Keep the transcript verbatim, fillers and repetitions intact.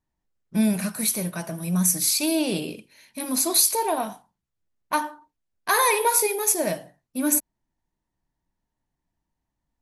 うん、隠してる方もいますし、でもそしたら、あ、ああ、います、います。います。